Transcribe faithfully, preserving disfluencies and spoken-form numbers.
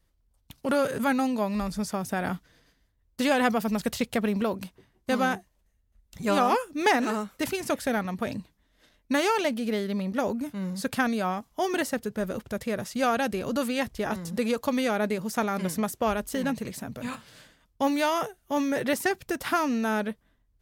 Och då var det någon gång någon som sa så här, du gör det här bara för att man ska trycka på din blogg. Jag mm. bara, ja, ja men ja. det finns också en annan poäng. När jag lägger grejer i min blogg mm. så kan jag, om receptet behöver uppdateras, göra det. Och då vet jag att mm. det kommer göra det hos alla andra mm. som har sparat sidan mm. till exempel. Ja. Om, jag, om receptet hamnar